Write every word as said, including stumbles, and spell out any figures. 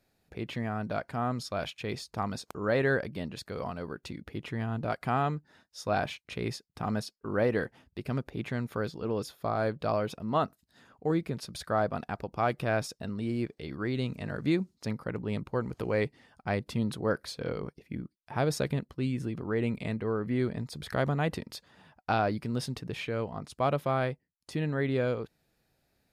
patreon.com slash Chase Thomas Writer. Again, just go on over to patreon.com slash Chase Thomas Writer. Become a patron for as little as five dollars a month, or you can subscribe on Apple Podcasts and leave a rating and a review. It's incredibly important with the way iTunes works. So if you have a second, please leave a rating and or review and subscribe on iTunes. Uh, you can listen to the show on Spotify, TuneIn Radio,